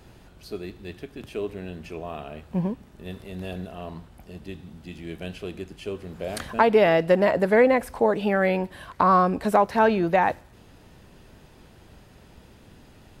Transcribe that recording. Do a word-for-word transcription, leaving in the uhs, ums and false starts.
So they, they took the children in July, mm-hmm. and, and then um, did, did you eventually get the children back then? I did. The, ne the very next court hearing, because um, I'll tell you that